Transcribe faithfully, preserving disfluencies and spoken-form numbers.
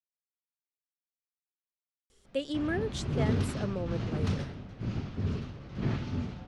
They emerged thence a moment later.